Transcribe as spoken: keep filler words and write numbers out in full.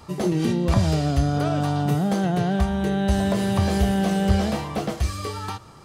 Tuhan.